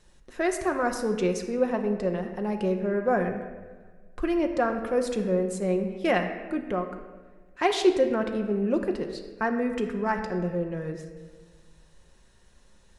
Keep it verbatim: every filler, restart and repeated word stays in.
The first time I saw Jess, we were having dinner and I gave her a bone, putting it down close to her and saying, "Here, good dog." As she did not even look at it, I moved it right under her nose.